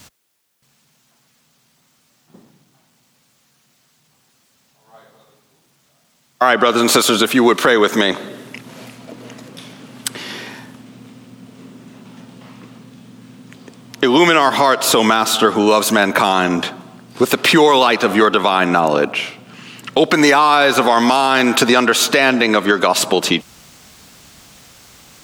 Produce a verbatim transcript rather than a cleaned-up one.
All right, brothers and sisters, if you would pray with me. Illumine our hearts, O Master who loves mankind, with the pure light of your divine knowledge. Open the eyes of our mind to the understanding of your gospel teaching.